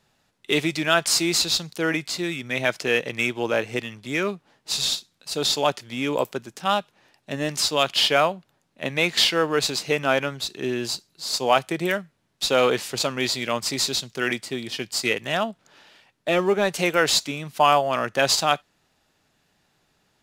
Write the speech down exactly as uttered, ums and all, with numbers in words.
If you do not see System thirty-two, you may have to enable that hidden view. So, so select View up at the top and then select Show, and make sure where it says Hidden Items is selected here. So if for some reason you don't see System thirty-two, you should see it now. And we're going to take our Steam file on our desktop